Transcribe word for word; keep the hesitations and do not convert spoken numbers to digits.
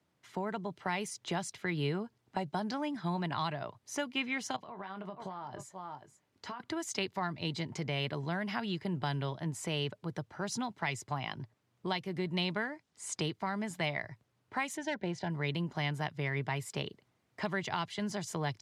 Affordable price just for you by bundling home and auto. So give yourself a round of applause. applause. Talk to a State Farm agent today to learn how you can bundle and save with a personal price plan. Like a good neighbor, State Farm is there. Prices are based on rating plans that vary by state. Coverage options are selected